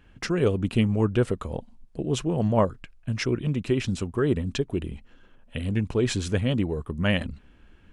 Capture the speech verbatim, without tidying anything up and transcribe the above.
The trail became more difficult, but was well marked and showed indications of great antiquity, and in places the handiwork of man.